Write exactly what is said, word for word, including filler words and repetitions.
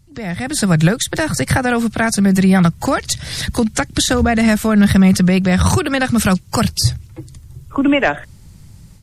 Berg hebben ze wat leuks bedacht. Ik ga daarover praten met Rianne Kort, contactpersoon bij de hervormde gemeente Beekbergen. Goedemiddag, mevrouw Kort. Goedemiddag.